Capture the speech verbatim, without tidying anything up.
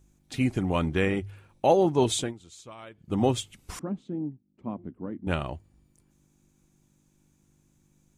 teeth in one day. All of those things aside, the most pressing topic right now